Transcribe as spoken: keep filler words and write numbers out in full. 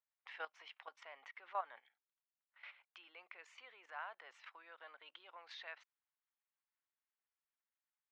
vierzig Prozent gewonnen. Die linke Syriza des früheren Regierungschefs